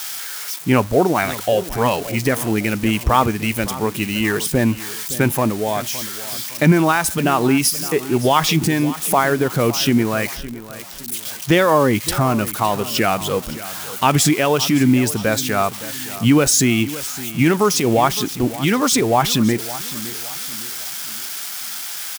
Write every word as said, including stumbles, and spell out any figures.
you know, borderline like all pro. He's definitely going to be probably the defensive rookie of the year. It's been it's been fun to watch. And then last but not least, it, Washington fired their coach, Jimmy Lake. There are a ton of college jobs open. Obviously, L S U to me is the best job. U S C, University of Washington. The University of Washington made